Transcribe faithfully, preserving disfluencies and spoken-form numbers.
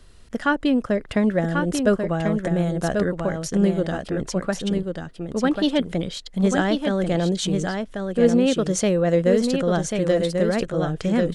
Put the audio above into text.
The copying clerk turned round and spoke a while with the man about the reports and legal documents in question. But when he had finished, and his eye fell again on the shoes, he was unable to say whether those to the left or those to the right belonged to him.